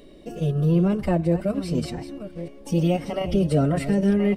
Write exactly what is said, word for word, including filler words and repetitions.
এই নির্মাণ কার্যক্রম শেষ হয়। চিড়িয়াখানাটি জনসাধারণের